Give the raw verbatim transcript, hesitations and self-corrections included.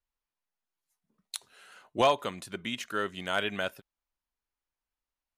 Welcome to the Beech Grove United Methodist